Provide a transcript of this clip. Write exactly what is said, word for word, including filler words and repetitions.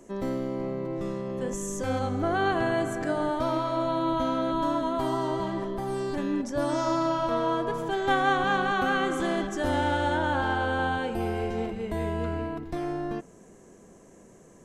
The summer's gone and all the flowers are dying.